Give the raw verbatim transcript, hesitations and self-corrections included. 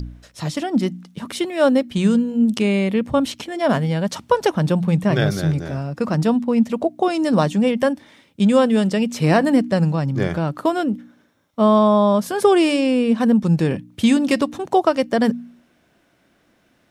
사실은 이제 혁신위원회 비윤계를 포함시키느냐 마느냐가 첫 번째 관전 포인트 아니었습니까? 네네네. 그 관전 포인트를 꼽고 있는 와중에 일단 인유한 위원장이 제안은 했다는 거 아닙니까? 네. 그거는 어, 쓴소리 하는 분들 비윤계도 품고 가겠다는